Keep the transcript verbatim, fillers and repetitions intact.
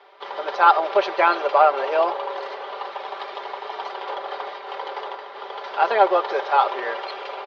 from the top. I'm gonna push him down to the bottom of the hill. I think I'll go up to the top here.